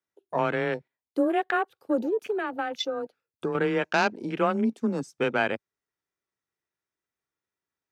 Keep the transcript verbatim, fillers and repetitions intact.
آره. دوره قبل کدوم تیم اول شد؟ دوره قبل ایران میتونست ببره.